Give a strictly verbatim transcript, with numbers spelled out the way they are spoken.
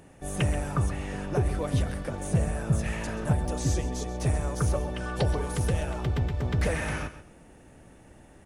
ライフは百貨店じゃないと信じてそう微笑せ